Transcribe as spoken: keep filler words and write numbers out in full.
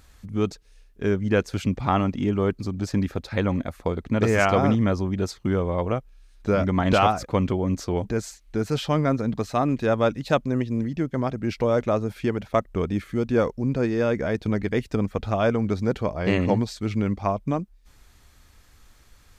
wird, äh, wieder zwischen Paaren und Eheleuten so ein bisschen die Verteilung erfolgt. Ne? Das ja. ist, glaube ich, nicht mehr so, wie das früher war, oder? Da, Ein Gemeinschaftskonto da, und so. Das, das ist schon ganz interessant, ja, weil ich habe nämlich ein Video gemacht über die Steuerklasse vier mit Faktor. Die führt ja unterjährig eigentlich zu einer gerechteren Verteilung des Nettoeinkommens mhm. zwischen den Partnern.